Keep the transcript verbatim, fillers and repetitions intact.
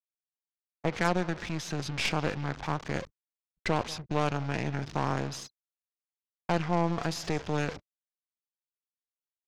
I gather the pieces and shove it in my pocket, drops of blood on my inner thighs. At home, I staple it